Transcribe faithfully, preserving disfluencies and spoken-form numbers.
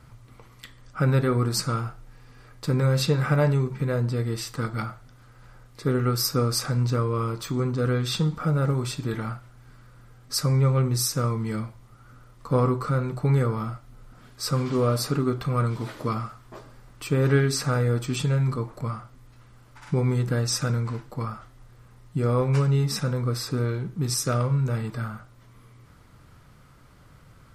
하늘에 오르사 전능하신 하나님 우편에 앉아 계시다가 저리로서 산자와 죽은 자를 심판하러 오시리라. 성령을 믿사오며 거룩한 공예와 성도와 서로 교통하는 것과 죄를 사하여 주시는 것과 몸이 다시 사는 것과 영원히 사는 것을 믿사옵나이다.